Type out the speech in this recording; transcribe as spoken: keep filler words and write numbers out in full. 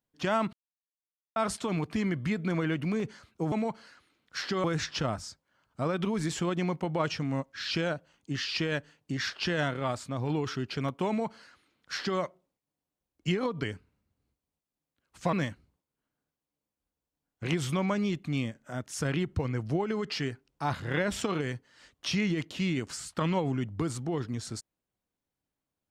тими бідними людьми, що весь час. Але, друзі, сьогодні ми побачимо ще і ще і ще раз, наголошуючи на тому, що іроди, фани, різноманітні царі-поневолювачі, агресори, ті, які встановлюють безбожні системи,